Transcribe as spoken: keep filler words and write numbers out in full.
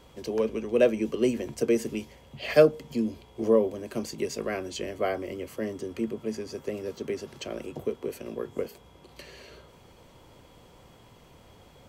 and towards whatever you believe in, to basically help you grow when it comes to your surroundings, your environment, and your friends and people, places, and things that you're basically trying to equip with and work with.